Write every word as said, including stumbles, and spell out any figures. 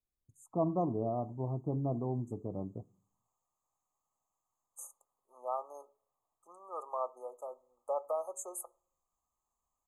Skandal ya. Bu hakemlerle olmayacak herhalde. Yani bilmiyorum abi ya. Yani ben, ben hep şöyle